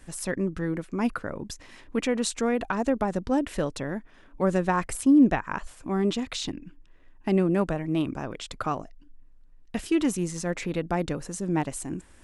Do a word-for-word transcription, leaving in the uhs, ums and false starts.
a certain brood of microbes, which are destroyed either by the blood filter or the vaccine bath or injection. I know no better name by which to call it. A few diseases are treated by doses of medicine,